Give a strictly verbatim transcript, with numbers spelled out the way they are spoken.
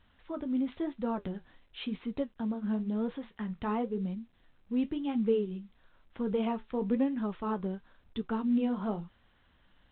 For the minister's daughter she sitteth among her nurses and tirewomen, weeping and wailing, for they have forbidden her father to come near her.